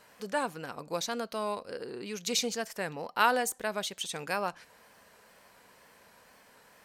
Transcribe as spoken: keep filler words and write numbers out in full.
Do dawna ogłaszano to już dziesięć lat temu, ale sprawa się przeciągała.